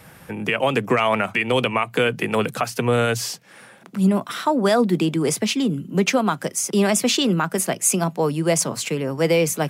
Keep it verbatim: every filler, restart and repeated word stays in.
And they're on the ground. They know the market, they know the customers. You know, how well do they do, especially in mature markets? You know, especially in markets like Singapore, U S or Australia, where there is like